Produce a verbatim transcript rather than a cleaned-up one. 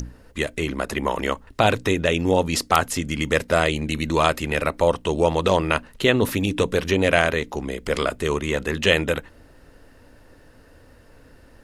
e il matrimonio. Parte dai nuovi spazi di libertà individuati nel rapporto uomo-donna che hanno finito per generare, come per la teoria del gender,